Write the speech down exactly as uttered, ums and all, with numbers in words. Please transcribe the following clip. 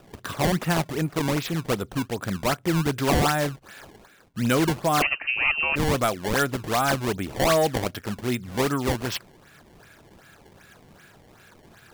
contact information for the people conducting the drive, notify people about where the drive will be held, what to complete voter registration.